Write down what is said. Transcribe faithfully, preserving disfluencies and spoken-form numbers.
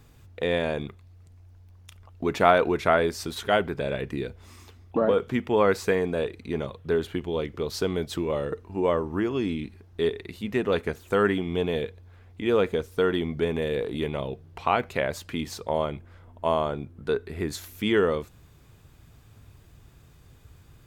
and which I which I subscribe to that idea. Right. But people are saying that, you know, there's people like Bill Simmons who are who are really it, he did like a thirty minute he did like a thirty minute, you know, podcast piece on on the his fear of